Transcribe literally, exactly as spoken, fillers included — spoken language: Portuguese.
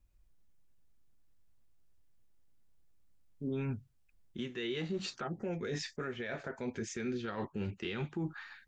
Sim. E daí a gente está com esse projeto acontecendo já há algum tempo.